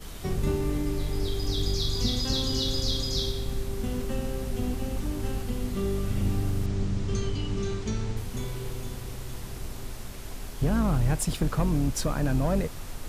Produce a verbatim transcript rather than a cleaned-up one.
Ja, herzlich willkommen zu einer neuen